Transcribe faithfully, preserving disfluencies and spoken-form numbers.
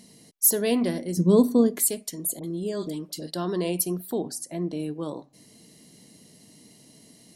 Surrender is willful acceptance and yielding to a dominating force and their will.